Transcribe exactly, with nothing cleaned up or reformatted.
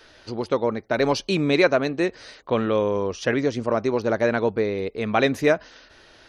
Por supuesto, conectaremos inmediatamente con los servicios informativos de la cadena COPE en Valencia